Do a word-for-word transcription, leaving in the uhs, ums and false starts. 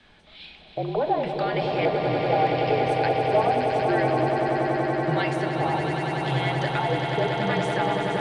And what I've gone ahead and done is I've gone through my supplies and I've built myself